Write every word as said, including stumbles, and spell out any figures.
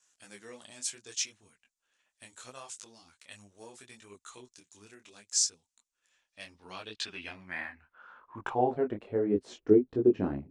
And the girl answered that she would, and cut off the lock, and wove it into a coat that glittered like silk, and brought it to the young man, who told her to carry it straight to the giant.